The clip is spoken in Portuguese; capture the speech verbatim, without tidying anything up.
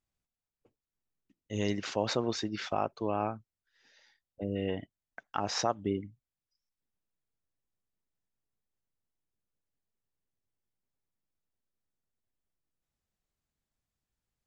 É, ele força você de fato a, é, a saber.